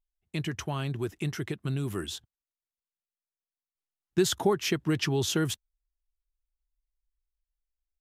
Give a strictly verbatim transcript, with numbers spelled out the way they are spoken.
intertwined with intricate maneuvers. This courtship ritual serves